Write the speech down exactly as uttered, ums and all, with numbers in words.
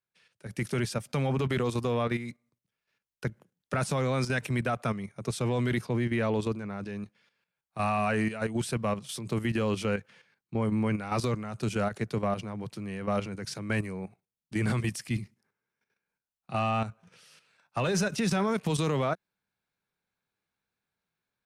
tak tí, ktorí sa v tom období rozhodovali, tak pracovali len s nejakými datami a to sa veľmi rýchlo vyvíjalo zo dňa na deň. A aj, aj u seba som to videl, že môj, môj názor na to, že aké to vážne alebo to nie je vážne, tak sa menil dynamicky. A, ale je tiež zaujímavé pozorovať,